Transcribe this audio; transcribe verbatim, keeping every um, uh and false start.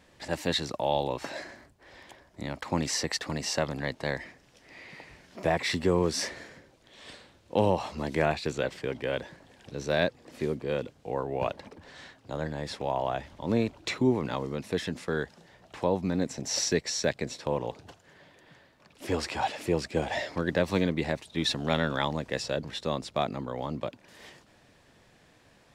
That fish is all of, you know, twenty-six, twenty-seven right there. Back she goes. Oh my gosh, does that feel good? Does that feel good or what? Another nice walleye. Only two of them now. We've been fishing for twelve minutes and six seconds total. Feels good, feels good. We're definitely gonna be have to do some running around, like I said. We're still on spot number one, but